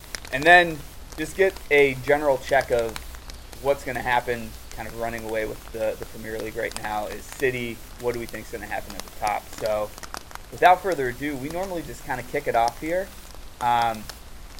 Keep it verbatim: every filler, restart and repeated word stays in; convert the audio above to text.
And then just get a general check of what's going to happen, kind of running away with the, the Premier League right now is City. What do we think is going to happen at the top? So without further ado, we normally just kind of kick it off here. Um,